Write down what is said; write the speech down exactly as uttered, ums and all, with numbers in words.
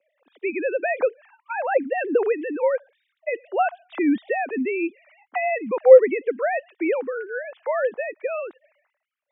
Speaking of the Bengals, I like them to win the North. It's plus two seventy. And before we get to Brad Spielberger, as far as that goes,